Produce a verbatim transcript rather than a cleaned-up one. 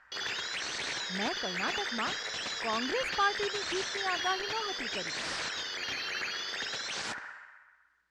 મેં કર્ણાટકમાં કોંગ્રેસ પાર્ટીની જીતની આગાહી નહોતી કરી.